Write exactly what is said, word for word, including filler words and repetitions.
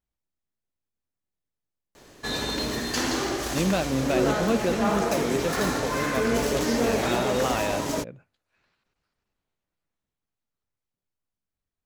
明白明白，你不会觉得印度菜有一些重口味吗？比如说咸啊、辣呀之类的。